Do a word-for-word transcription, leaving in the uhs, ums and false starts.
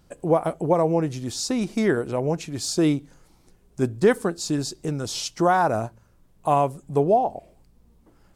what I, what I wanted you to see here is I want you to see the differences in the strata of the wall.